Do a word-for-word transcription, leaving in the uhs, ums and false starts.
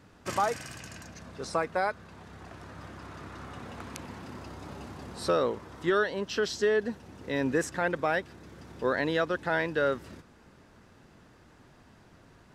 the bike, just like that. So if you're interested in this kind of bike or any other kind of